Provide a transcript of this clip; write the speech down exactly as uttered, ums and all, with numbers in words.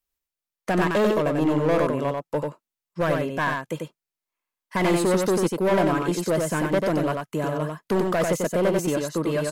Tämä ei ole minun loruni loppu, Riley päätti. Hän ei suostuisi kuolemaan istuessaan betonilattialla tunkkaisessa televisiostudiossa